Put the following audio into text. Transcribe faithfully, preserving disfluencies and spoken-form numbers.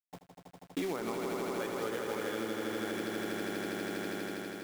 Y bueno, bueno, la historia con él